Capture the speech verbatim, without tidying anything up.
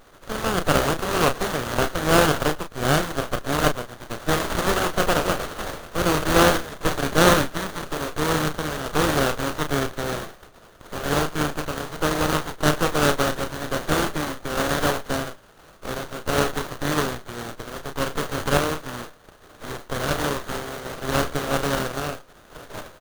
Para Paraguay tuvo la pena y más allá del reto que hay de partir la clasificación, primero está Paraguay. Bueno, un rival complicado, difícil, sobre todo en esta eliminatoria, pienso que, que podría que, que también se traiga una sustancia para, para la clasificación que, que va a ir a buscar el resultado positivo y que tenemos que estar concentrados y, y esperar lo que el rival que va a regalar.